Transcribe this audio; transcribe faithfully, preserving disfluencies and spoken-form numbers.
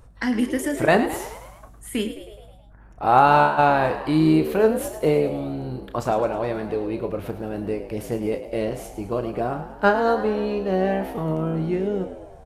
¿Has visto esa serie? ¿Friends? Sí. Ah, y Friends, eh, o sea, bueno, obviamente ubico perfectamente qué serie es icónica. I'll be there for you.